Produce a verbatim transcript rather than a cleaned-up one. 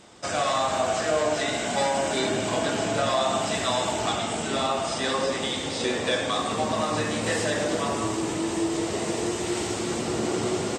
終点マンモトナゼに停車いたします。